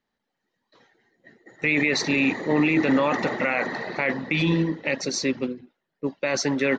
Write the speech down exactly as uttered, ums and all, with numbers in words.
Previously only the north track had been accessible to passenger